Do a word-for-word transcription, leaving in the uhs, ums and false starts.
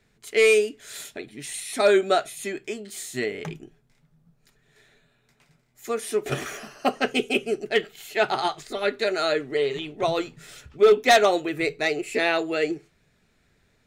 tea. Thank you so much to Easy for supplying the charts. I don't know really. Right, we'll get on with it then, shall we?